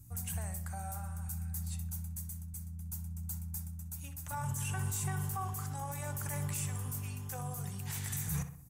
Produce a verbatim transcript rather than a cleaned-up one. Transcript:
Czekać i patrzeć się w okno jak Reksiu i Doli.